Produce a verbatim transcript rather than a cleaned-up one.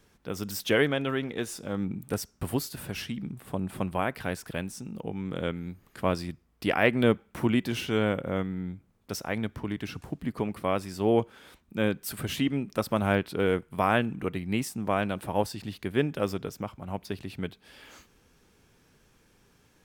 Also das Gerrymandering ist ähm, das bewusste Verschieben von, von Wahlkreisgrenzen, um ähm, quasi die eigene politische, ähm, das eigene politische Publikum quasi so äh, zu verschieben, dass man halt äh, Wahlen oder die nächsten Wahlen dann voraussichtlich gewinnt. Also das macht man hauptsächlich mit